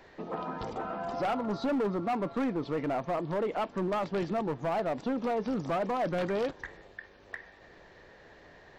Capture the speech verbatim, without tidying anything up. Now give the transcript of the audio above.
Sound of the cymbals at number three this week in our Fountain forty, up from last week's number five, up two places. Bye bye, baby.